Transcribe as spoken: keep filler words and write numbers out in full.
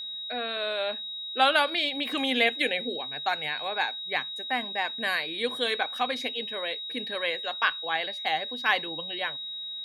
เออแล้วแล้วมีมีคือมีเล็บอยู่ในหัวไหมตอนเนี้ยว่าแบบอยากจะแต่งแบบไหนยูเคยแบบเข้าไปเช็ค Pinterest Pinterest แล้วปักไว้แล้วแชร์ให้ผู้ชายดูบ้างหรือยัง